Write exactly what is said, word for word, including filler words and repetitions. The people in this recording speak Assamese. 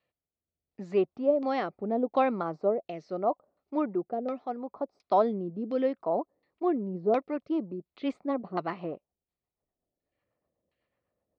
যেতিয়াই মই আপোনালোকৰ মাজৰ এজনক মোৰ দোকানৰ সন্মুখত ষ্টল নিদিবলৈ কওঁ, মোৰ নিজৰ প্ৰতিয়েই বিতৃষ্ণাৰ ভাৱ আহে।